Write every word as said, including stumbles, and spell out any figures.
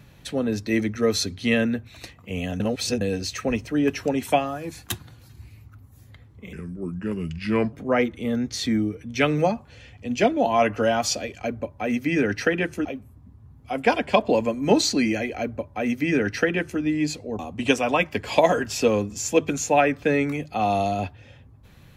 This one is David Gross again, and Olsen is twenty-three of twenty-five. And we're going to jump right into Jungwoo. And Jungwoo autographs, I, I, I've either traded for... I, I've got a couple of them. Mostly, I, I, I've either traded for these or uh, because I like the card. So the slip and slide thing, uh,